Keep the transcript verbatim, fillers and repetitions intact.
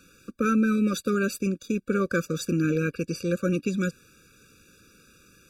Πάμε όμως τώρα στην Κύπρο, καθώς στην άλλη άκρη της τηλεφωνικής μας